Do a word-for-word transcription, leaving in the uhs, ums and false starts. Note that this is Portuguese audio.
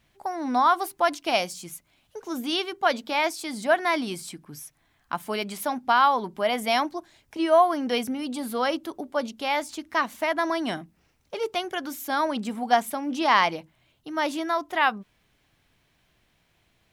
com novos podcasts, inclusive podcasts jornalísticos. A Folha de São Paulo, por exemplo, criou em dois mil e dezoito o podcast Café da Manhã. Ele tem produção e divulgação diária. Imagina o trabalho.